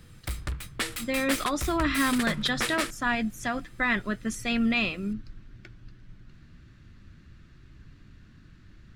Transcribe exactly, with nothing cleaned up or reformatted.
There is also a hamlet just outside South Brent with the same name.